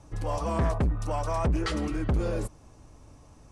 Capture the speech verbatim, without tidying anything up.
Parade, parade et on les baisse.